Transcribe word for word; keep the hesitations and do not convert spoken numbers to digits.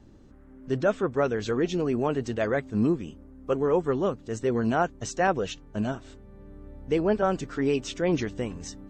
The Duffer Brothers originally wanted to direct the movie, but were overlooked as they were not established enough. They went on to create Stranger Things,